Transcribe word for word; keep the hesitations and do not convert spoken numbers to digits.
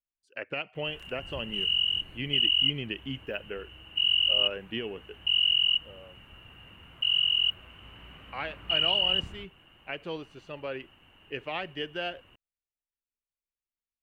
At that point, that's on you. You need to you need to eat that dirt uh, and deal with it. Um, I, in all honesty, I told this to somebody. If I did that,